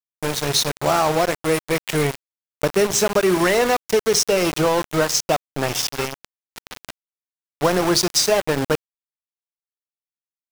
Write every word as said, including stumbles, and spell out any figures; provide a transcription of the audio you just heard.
Because I said, wow, what a great victory. But then somebody ran up to the stage all dressed up nicely when it was at seven. But